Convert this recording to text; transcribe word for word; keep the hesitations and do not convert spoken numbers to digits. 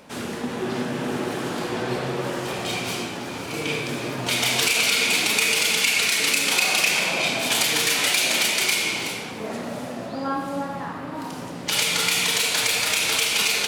ระวังตัวจับ